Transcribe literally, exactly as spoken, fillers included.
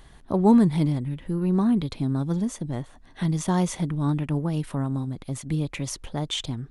A woman had entered who reminded him of Elizabeth, and his eyes had wandered away for a moment as Beatrice pledged him.